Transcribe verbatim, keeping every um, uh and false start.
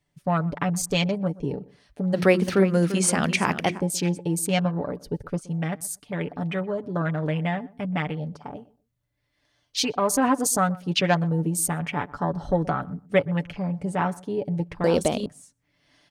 performed I'm Standing With You from the Breakthrough Movie soundtrack at this year's A C M Awards with Chrissy Metz, Carrie Underwood, Lauren Elena, and Maddie and Tay. She also has a song featured on the movie's soundtrack called Hold On, written with Karen Kozowski and Victoria Banks.